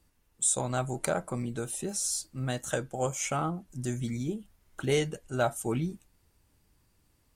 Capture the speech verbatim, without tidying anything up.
Son avocat commis d'office, maître Brochant de Villiers, plaide la folie.